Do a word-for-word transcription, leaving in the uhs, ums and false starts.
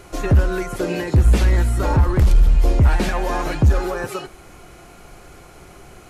Shit, at least a nigga saying sorry. I know I'ma do as a